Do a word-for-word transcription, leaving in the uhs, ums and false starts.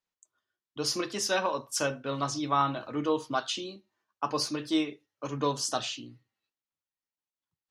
Do smrti svého otce byl nazýván Rudolf mladší a po smrti Rudolf starší.